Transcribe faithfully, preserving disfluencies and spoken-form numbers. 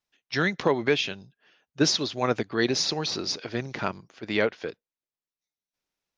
During Prohibition, this was one of the greatest sources of income for the outfit.